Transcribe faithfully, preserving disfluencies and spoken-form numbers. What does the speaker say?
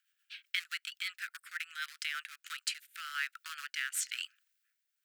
and with the input recording level down to a point two five on Audacity.